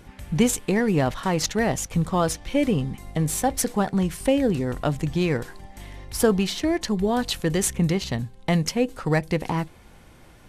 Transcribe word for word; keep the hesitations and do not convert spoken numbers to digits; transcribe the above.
This area of high stress can cause pitting and subsequently failure of the gear. So be sure to watch for this condition and take corrective action.